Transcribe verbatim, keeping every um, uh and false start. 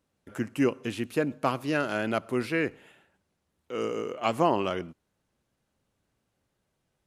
La culture égyptienne parvient à un apogée euh, avant la